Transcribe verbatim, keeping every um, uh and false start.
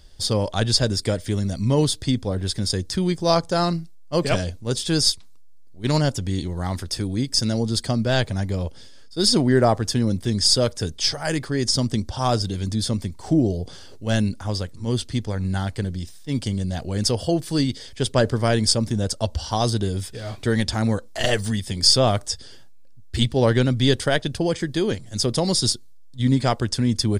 So I just had this gut feeling that most people are just going to say two-week lockdown. Okay, yep. let's just – we don't have to be around for two weeks, and then we'll just come back. And I go, so this is a weird opportunity when things suck to try to create something positive and do something cool when I was like, most people are not going to be thinking in that way. And so hopefully just by providing something that's a positive yeah. during a time where everything sucked, people are going to be attracted to what you're doing. And so it's almost this unique opportunity to